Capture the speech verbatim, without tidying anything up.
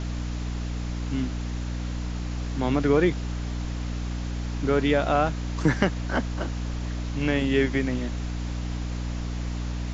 मोहम्मद गौरी, गौरिया आ नहीं, ये भी नहीं है।